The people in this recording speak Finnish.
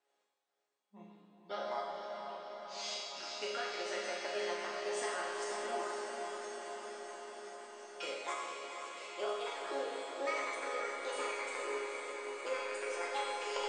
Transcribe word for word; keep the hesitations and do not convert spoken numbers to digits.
Normal. Ricordi le solite tabelle che servono a stare? Kyllä. Joo, minä tämä. Mä rakastan minua ja sä rakastat minua. Ja mä rakastan sua ja...